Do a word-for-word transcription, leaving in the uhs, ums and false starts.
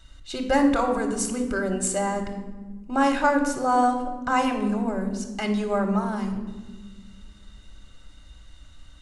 She bent over the sleeper and said, "My heart's love, I am yours, and you are mine."